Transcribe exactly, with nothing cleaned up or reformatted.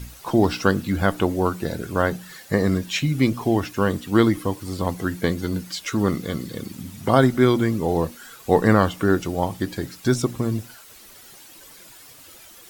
core strength, you have to work at it, right? And achieving core strength really focuses on three things, and it's true in, in, in bodybuilding or or in our spiritual walk. It takes discipline,